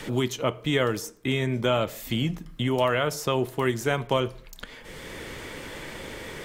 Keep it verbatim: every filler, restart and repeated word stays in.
which appears in the feed U R L. So for example,